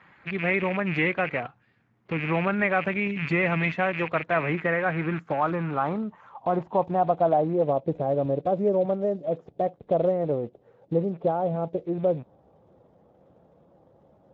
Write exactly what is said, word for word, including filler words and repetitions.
कि भाई रोमन जे का क्या, तो रोमन ने कहा था कि जे हमेशा जो करता है वही करेगा, he will fall in line, और इसको अपने आप अकल आई है, वापस आएगा मेरे पास। ये रोमन ने एक्सपेक्ट कर रहे हैं रोहित, लेकिन क्या यहाँ पे इस बार